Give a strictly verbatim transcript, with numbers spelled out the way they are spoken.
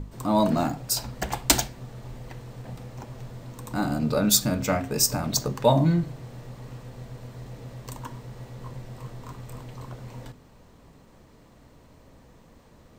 I want that. And I'm just going to drag this down to the bottom.